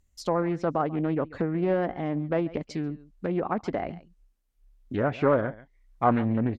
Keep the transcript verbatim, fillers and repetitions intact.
stories about, you know, your career and where you get to, where you are today. Yeah, sure. I mean, let me